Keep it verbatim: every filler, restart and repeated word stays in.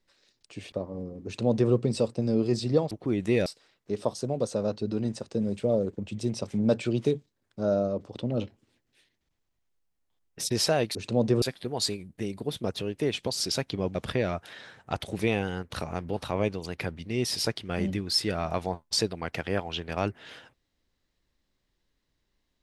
Tu finis par euh, justement développer une certaine résilience, beaucoup aider à... Et forcément, bah, ça va te donner une certaine, tu vois, euh, comme tu disais, une certaine maturité euh, pour ton âge. C'est ça, ex- Justement, développer. exactement. C'est des grosses maturités. Et je pense que c'est ça qui m'a appris à, à trouver un, tra- un bon travail dans un cabinet. C'est ça qui m'a aidé aussi à avancer dans ma carrière en général.